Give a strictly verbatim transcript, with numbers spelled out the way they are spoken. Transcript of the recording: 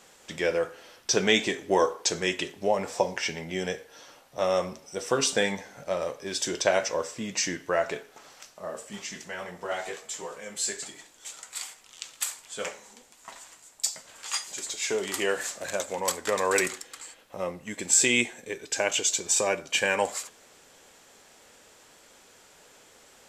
together to make it work, to make it one functioning unit. Um, the first thing uh, is to attach our feed chute bracket, our feed chute mounting bracket to our M sixty. So, just to show you here, I have one on the gun already. Um, you can see it attaches to the side of the channel.